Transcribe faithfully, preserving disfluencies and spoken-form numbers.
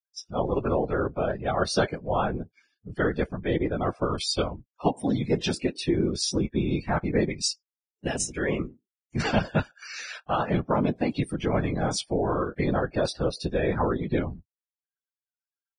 It's a little bit older, but yeah, our second one, a very different baby than our first. So hopefully you get just get two sleepy, happy babies. That's the dream. uh, and Brahman, thank you for joining us for being our guest host today. How are you doing?